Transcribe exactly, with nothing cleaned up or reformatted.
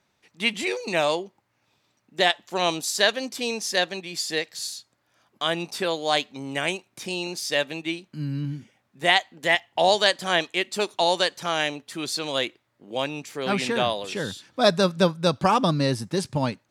Did you know that from seventeen seventy-six until like nineteen seventy, mm. that that all that time, it took all that time to assimilate one trillion dollars. Oh, sure, sure. But the, the the problem is at this point,